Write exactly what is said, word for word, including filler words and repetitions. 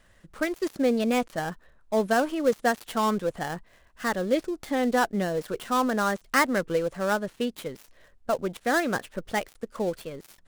Princess Mignonetta, although he was thus charmed with her, had a little turned-up nose which harmonized admirably with her other features, but which very much perplexed the courtiers.